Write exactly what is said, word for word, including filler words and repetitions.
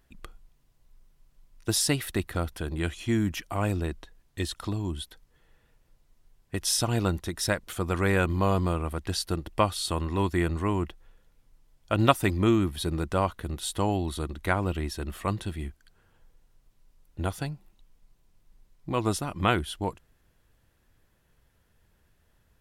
The safety curtain, your huge eyelid, is closed. It's silent except for the rare murmur of a distant bus on Lothian Road, and nothing moves in the darkened stalls and galleries in front of you. Nothing? Well, there's that mouse. What?